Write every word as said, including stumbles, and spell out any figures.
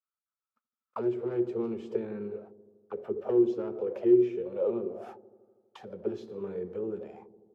I try to understand the proposed application of to the best of my ability.